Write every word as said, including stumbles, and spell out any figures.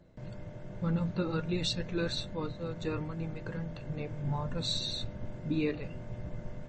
One of the earliest settlers was a German immigrant named Maurice Biela.